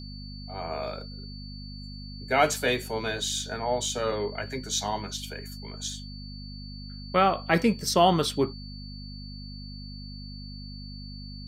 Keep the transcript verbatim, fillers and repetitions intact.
uh, God's faithfulness and also, I think, the psalmist's faithfulness. Well, I think the psalmist would